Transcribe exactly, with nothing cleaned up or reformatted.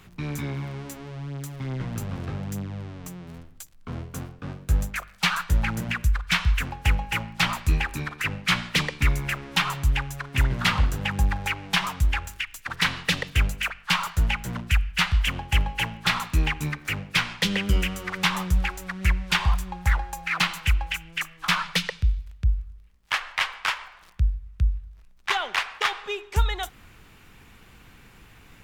Yo, don't be coming up.